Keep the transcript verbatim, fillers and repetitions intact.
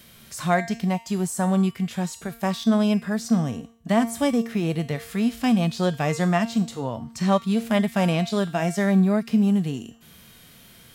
It's hard to connect you with someone you can trust professionally and personally. That's why they created their free financial advisor matching tool to help you find a financial advisor in your community.